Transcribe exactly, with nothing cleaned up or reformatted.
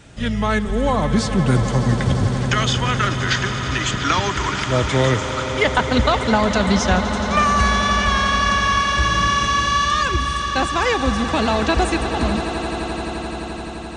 In mein Ohr, bist du denn verrückt? Das war dann bestimmt nicht laut und... Na toll. Ja, noch lauter, Micha. Das war ja wohl super laut, hat das jetzt immer noch nicht.